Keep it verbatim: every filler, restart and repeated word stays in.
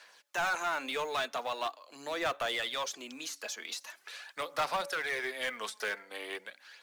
tähän jollain tavalla nojata, ja jos, niin mistä syistä? No tämä Factory Gatein ennuste, niin